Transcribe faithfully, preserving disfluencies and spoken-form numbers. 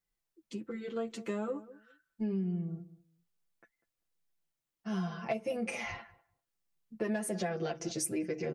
deeper you'd like to go? Hmm. Oh, I think the message I would love to just leave with your